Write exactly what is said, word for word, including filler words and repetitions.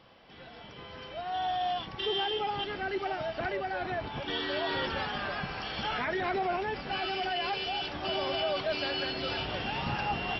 गाड़ी बढ़ा आगे, गाड़ी बढ़ा, गाड़ी बढ़ा आगे, गाड़ी आगे बढ़ाना, आगे बढ़ा यार।